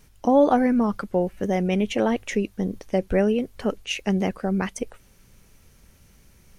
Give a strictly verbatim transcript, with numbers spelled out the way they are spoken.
All are remarkable for their miniature-like treatment, their brilliant touch, and their chromatic frescoes.